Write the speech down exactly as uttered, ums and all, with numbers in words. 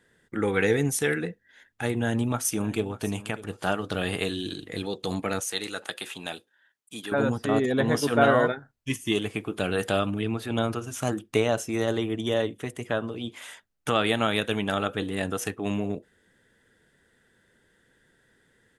logré vencerle, hay una animación que vos tenés que apretar otra vez el, el botón para hacer el ataque final. Y yo Claro, como sí, estaba tan el ejecutar, emocionado, ¿verdad? sí, sí, el ejecutar, estaba muy emocionado, entonces salté así de alegría y festejando y todavía no había terminado la pelea, entonces como